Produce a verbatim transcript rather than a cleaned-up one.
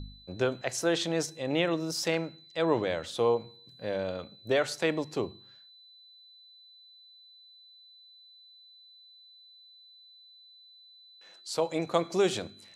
the acceleration is nearly the same everywhere, so uh, they are stable too. So in conclusion,